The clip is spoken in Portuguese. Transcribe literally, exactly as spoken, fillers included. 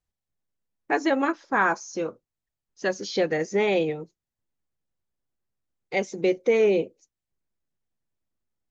Fazer uma fácil. Você assistia desenho? S B T?